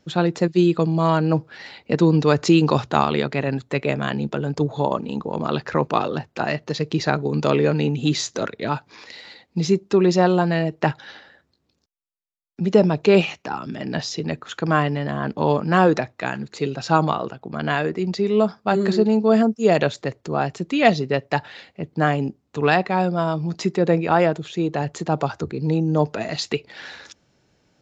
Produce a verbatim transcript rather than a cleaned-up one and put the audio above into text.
kun sä olit sen viikon maannut ja tuntui, että siinä kohtaa oli jo kerennyt tekemään niin paljon tuhoa niin kuin omalle kropalle tai että se kisakunto oli jo niin historiaa, niin sitten tuli sellainen, että miten mä kehtaan mennä sinne, koska mä en enää ole, näytäkään nyt siltä samalta, kun mä näytin silloin, vaikka mm. se niin kuin ihan tiedostettua, että sä tiesit, että, että näin tulee käymään, mutta sitten jotenkin ajatus siitä, että se tapahtuikin niin nopeasti.